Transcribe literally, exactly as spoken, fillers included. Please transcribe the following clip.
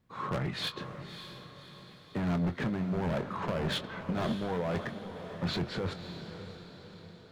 Christ. And I'm becoming more like Christ, not more like a successful